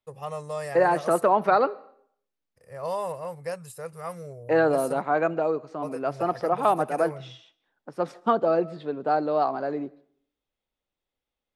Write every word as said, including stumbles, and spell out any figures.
سبحان الله ايه ده، يعني يعني انا اشتغلت معاهم اصلا. فعلا؟ اه اه بجد اشتغلت معاهم ايه ده ده, ده ومثل حاجه جامده قوي قسما بالله. اصل انا حاجات بصراحه ما بسيطه كده وال... اتقبلتش. اصل أنا بصراحه ما اتقبلتش في البتاع اللي هو عملها لي دي.